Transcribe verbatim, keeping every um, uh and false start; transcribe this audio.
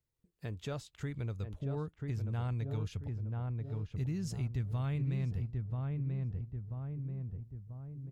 And just treatment of the and poor is non-negotiable. Is non-negotiable. It is a divine mandate. Divine mandate. Divine mandate. Divine mandate.